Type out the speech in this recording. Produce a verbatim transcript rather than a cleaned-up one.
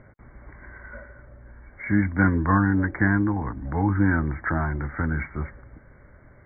She's been burning the candle at both ends trying to finish this